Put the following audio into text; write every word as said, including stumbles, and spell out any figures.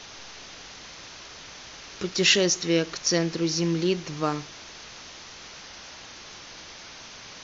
путешествие к центру земли два